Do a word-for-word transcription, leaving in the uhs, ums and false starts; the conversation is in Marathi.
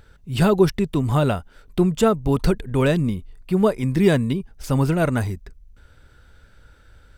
ह्या गोष्टी तुम्हाला तुमच्या बोथट डोळ्यांनी किंवा इंद्रियांनी समजणार नाहीत.